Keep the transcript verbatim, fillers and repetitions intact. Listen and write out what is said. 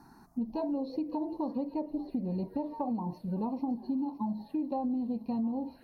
Le tableau ci-contre récapitule les performances de l'Argentine en Sudamericano